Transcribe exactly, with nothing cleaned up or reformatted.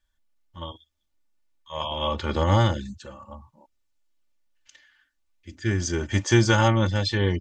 아, 아, 대단하네, 진짜. 비틀즈, 비틀즈 하면 사실